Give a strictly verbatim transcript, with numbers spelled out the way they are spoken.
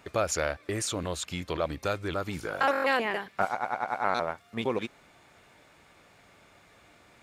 ¿Qué pasa? Eso nos quitó la mitad de la vida. Ah, ah, ah, ah, ah, ah, mi